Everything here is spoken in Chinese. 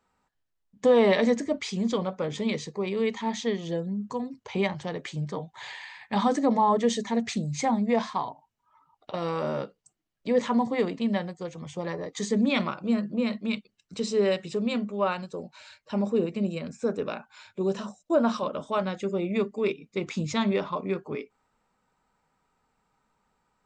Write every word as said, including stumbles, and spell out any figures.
对，而且这个品种呢本身也是贵，因为它是人工培养出来的品种。然后这个猫就是它的品相越好，呃，因为它们会有一定的那个怎么说来着，就是面嘛，面面面，就是比如说面部啊那种，它们会有一定的颜色，对吧？如果它混得好的话呢，就会越贵，对，品相越好越贵。